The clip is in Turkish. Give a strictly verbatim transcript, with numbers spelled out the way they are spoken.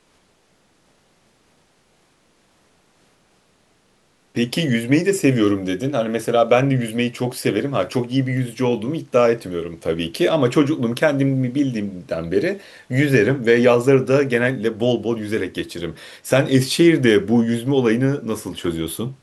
Peki yüzmeyi de seviyorum dedin. Hani mesela ben de yüzmeyi çok severim. Ha, çok iyi bir yüzücü olduğumu iddia etmiyorum tabii ki. Ama çocukluğum kendimi bildiğimden beri yüzerim ve yazları da genellikle bol bol yüzerek geçiririm. Sen Eskişehir'de bu yüzme olayını nasıl çözüyorsun?